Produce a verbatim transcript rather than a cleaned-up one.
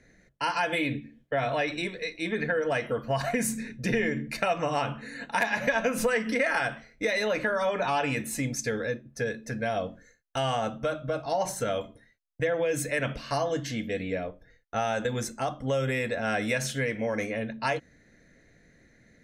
I, I mean, bro, like even even her like replies, dude, come on. I, I was like, yeah, yeah, like her own audience seems to to to know. Uh, but but also there was an apology video uh, that was uploaded uh, yesterday morning, and I.